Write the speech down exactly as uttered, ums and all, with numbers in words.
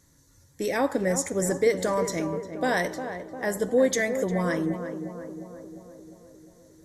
The alchemist was a bit daunting, but, as the boy drank the wine,